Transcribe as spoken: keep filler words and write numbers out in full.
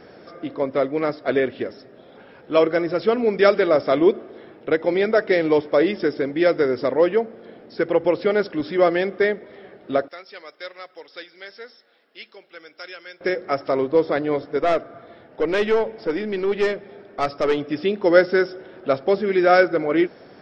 y contra algunas alergias. La Organización Mundial de la Salud recomienda que en los países en vías de desarrollo se proporcione exclusivamente lactancia materna por seis meses y complementariamente hasta los dos años de edad. Con ello se disminuye hasta veinticinco veces las posibilidades de morir